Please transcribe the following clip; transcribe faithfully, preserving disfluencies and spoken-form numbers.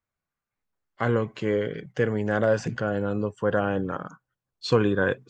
a lo que terminara desencadenando fuera en la solidar-